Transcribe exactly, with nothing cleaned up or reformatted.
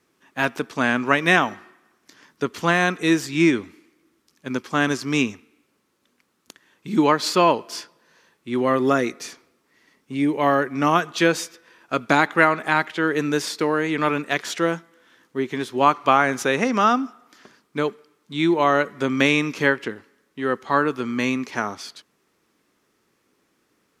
at the plan right now. The plan is you, and the plan is me. You are salt. You are light. You are not just a background actor in this story. You're not an extra where you can just walk by and say, hey, Mom. Nope. You are the main character. You're a part of the main cast.